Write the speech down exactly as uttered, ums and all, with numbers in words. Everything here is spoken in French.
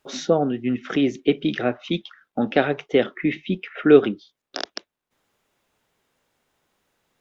s'orne d'une frise épigraphique en caractères kufiques fleuris.